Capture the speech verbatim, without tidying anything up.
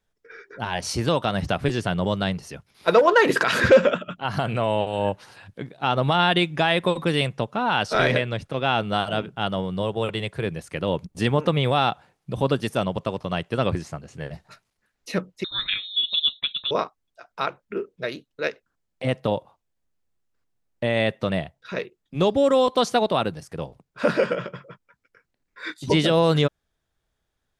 あ、静岡の人は富士山登んないんですよ。あ、登んないですか？あのー、あの周り外国人とか周辺の人がなら、はい、あの登りに来るんですけど、地元民はほど実は登ったことないっていうのが富士山ですね。じゃはあるないないえっとえー、っとね、はい、登ろうとしたことはあるんですけど事情によ